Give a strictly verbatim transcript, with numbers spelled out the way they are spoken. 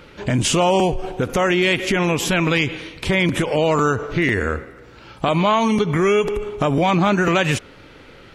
And so the thirty-eighth General Assembly came to order here. Among the group of one hundred legislators